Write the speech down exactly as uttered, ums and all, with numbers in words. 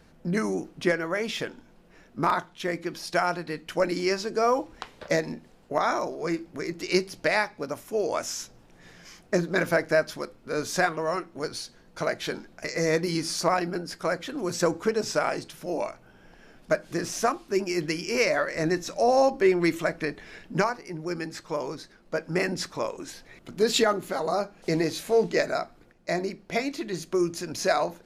new generation. Marc Jacobs started it twenty years ago, and wow, we, we, it's back with a force. As a matter of fact, that's what the Saint Laurent was collection, Eddie Slyman's collection, was so criticized for. But there's something in the air, and it's all being reflected, not in women's clothes, but men's clothes. But this young fella, in his full getup, and he painted his boots himself,